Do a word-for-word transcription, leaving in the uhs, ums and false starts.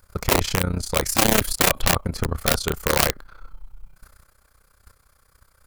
applications. Like, say you stop talking to a professor for like